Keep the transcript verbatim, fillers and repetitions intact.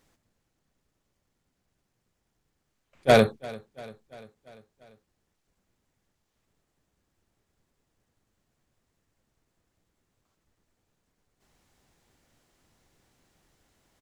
Claro, claro, claro, claro, claro, claro.